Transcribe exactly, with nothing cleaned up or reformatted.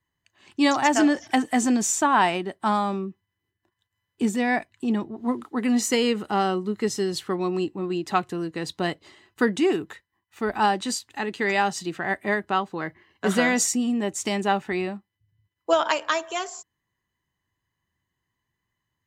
You know, as so, an as, as an aside, um, is there, you know, we're we're going to save uh, Lucas's for when we when we talk to Lucas, but for Duke, for uh, just out of curiosity, for Eric Balfour, is uh-huh. there a scene that stands out for you? Well, I, I guess